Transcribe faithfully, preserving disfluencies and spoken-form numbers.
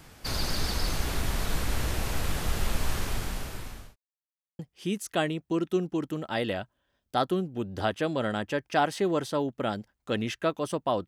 हीच काणी परतून परतून आयल्या, तातूंत बुध्दाच्या मरणाच्या चारशें वर्सां उपरांत कनिष्का कसो पावत